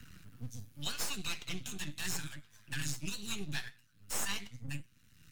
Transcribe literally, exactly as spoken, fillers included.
once you get into the desert, there is no going back, said that